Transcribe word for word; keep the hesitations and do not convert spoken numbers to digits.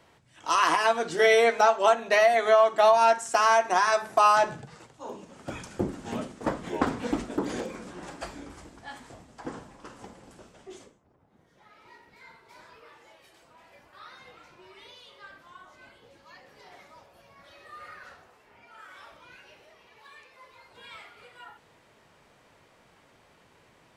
I have a dream that one day we'll go outside and have fun.